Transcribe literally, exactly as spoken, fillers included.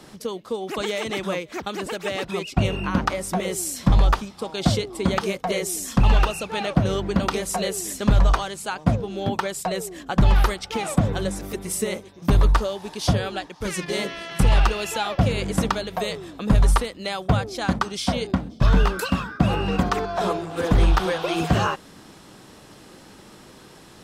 I'm too cool for you anyway. I'm just a bad bitch, M I S miss. I'ma keep talking shit till you get this. I'ma bust up in the club with no guest list. Them other artists, I keep them all restless. I don't French kiss unless it's fifty cent. Vivica, we can share them like the president. Tabloids, I don't care, it's irrelevant. I'm heaven sent, now watch how I do the shit. Oh. I'm really, really hot.